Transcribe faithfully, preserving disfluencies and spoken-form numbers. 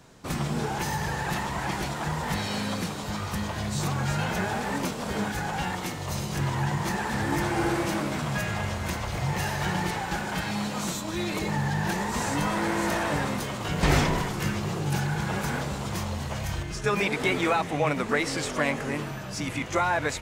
Still need to get you out for one of the races, Franklin. See if you drive us